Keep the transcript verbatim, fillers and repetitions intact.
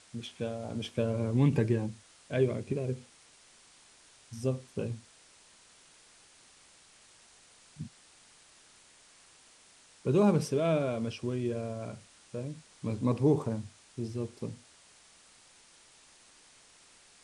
مش ك مش كمنتج يعني. ايوه اكيد عارف. بالظبط أيوة. بدوها بس بقى مشويه، فاهم، مطبوخه يعني. بالظبط.